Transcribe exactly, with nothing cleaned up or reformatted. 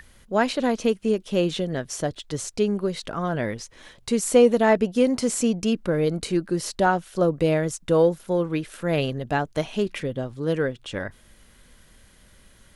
Why should I take the occasion of such distinguished honors to say that I begin to see deeper into Gustave Flaubert's doleful refrain about the hatred of literature?